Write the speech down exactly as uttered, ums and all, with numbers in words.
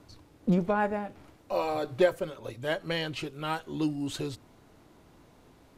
You buy that? Uh, definitely. That man should not lose his